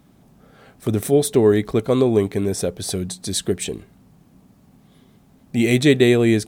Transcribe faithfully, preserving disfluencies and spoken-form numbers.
For the full story, click on the link in this episode's description. The A J Daily is